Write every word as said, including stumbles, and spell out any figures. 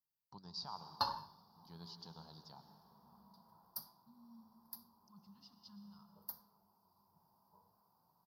不能下楼梯，你觉得是真的还是假的？嗯，我觉得是真的。